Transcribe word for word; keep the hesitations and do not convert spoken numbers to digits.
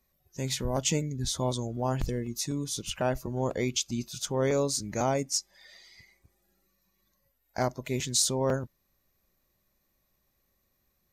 Thanks for watching. This was Omar thirty-two. Subscribe for more H D tutorials and guides. Application Store.